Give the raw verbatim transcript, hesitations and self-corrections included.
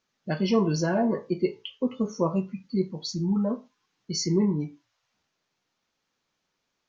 La région de Zanne était autrefois réputée pour ses moulins et ses meuniers.